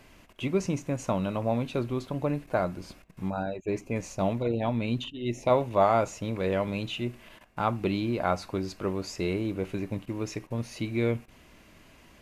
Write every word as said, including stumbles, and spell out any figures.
Digo assim, extensão, né? Normalmente as duas estão conectadas, mas a extensão vai realmente salvar, assim, vai realmente abrir as coisas para você e vai fazer com que você consiga